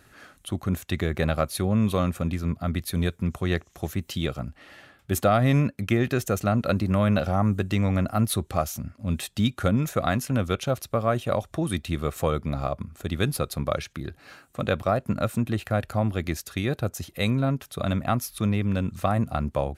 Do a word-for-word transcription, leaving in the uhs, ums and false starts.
Zukünftige Generationen sollen von diesem ambitionierten Projekt profitieren. Bis dahin gilt es, das Land an die neuen Rahmenbedingungen anzupassen. Und die können für einzelne Wirtschaftsbereiche auch positive Folgen haben. Für die Winzer zum Beispiel. Von der breiten Öffentlichkeit kaum registriert, hat sich England zu einem ernstzunehmenden Weinanbau